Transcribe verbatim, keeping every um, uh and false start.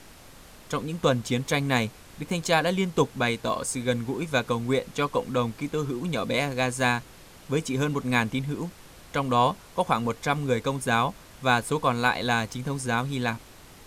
Trong những tuần chiến tranh này, Đức Thánh Cha đã liên tục bày tỏ sự gần gũi và cầu nguyện cho cộng đồng Kitô hữu nhỏ bé ở Gaza với chỉ hơn một nghìn tín hữu, trong đó có khoảng một trăm người Công giáo và số còn lại là Chính thống giáo Hy Lạp.